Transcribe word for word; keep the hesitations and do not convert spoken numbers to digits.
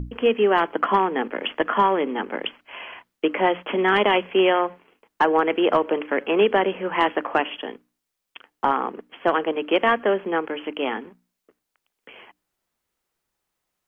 give you out the call numbers, the call-in numbers, because tonight I feel I want to be open for anybody who has a question. Um, so I'm going to give out those numbers again.